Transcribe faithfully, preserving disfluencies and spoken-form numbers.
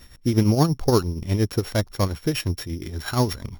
Even more important in its effects on efficiency is housing.